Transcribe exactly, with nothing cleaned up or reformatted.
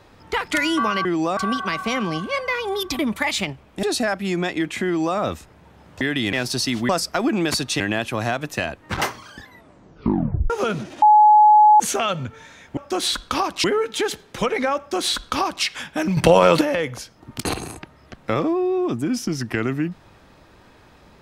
Doctor E wanted true love to meet my family, and I need an impression. I'm just happy you met your true love. Beardy and chance to see. Plus, I wouldn't miss a chance in their natural habitat. Heaven, son, the scotch. We were just putting out the scotch and boiled eggs. Oh, this is gonna be.